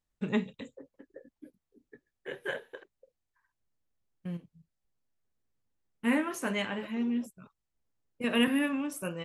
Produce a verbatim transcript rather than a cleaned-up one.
ね。うん。流行りましたね。あれ流行りました。いや、あれ流行りましたね。